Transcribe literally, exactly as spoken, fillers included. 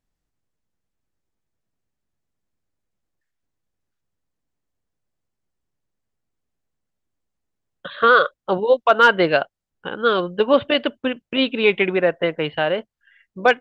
हाँ, वो बना देगा, है ना। देखो उसपे तो प्री क्रिएटेड भी रहते हैं कई सारे, बट